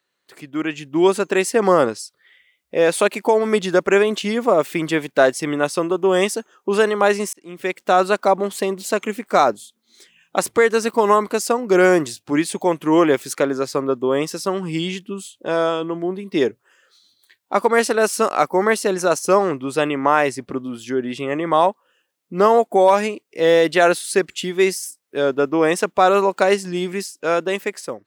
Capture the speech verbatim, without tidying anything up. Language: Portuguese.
que dura de duas a três semanas. É, só que como medida preventiva, a fim de evitar a disseminação da doença, os animais infectados acabam sendo sacrificados. As perdas econômicas são grandes, por isso o controle e a fiscalização da doença são rígidos uh, no mundo inteiro. A comercialização, a comercialização dos animais e produtos de origem animal não ocorre é, de áreas susceptíveis uh, da doença para os locais livres uh, da infecção.